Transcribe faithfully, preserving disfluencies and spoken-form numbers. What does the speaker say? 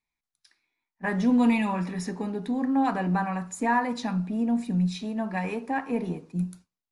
Raggiungono inoltre il secondo turno ad Albano Laziale, Ciampino, Fiumicino, Gaeta e Rieti.